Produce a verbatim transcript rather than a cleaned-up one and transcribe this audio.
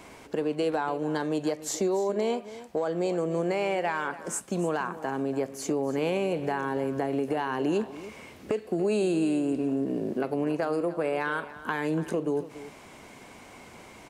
prevedeva una mediazione, o almeno non era stimolata la mediazione dai, dai legali, per cui la Comunità Europea ha introdotto